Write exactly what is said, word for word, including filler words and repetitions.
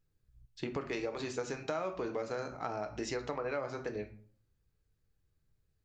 ¿sí? Porque digamos, si estás sentado, pues vas a, a- de cierta manera vas a tener